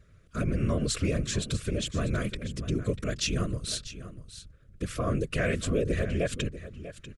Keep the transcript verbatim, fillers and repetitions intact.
I'm enormously anxious to finish my night at the Duke of Bracciano's. They found the carriage where they had left it.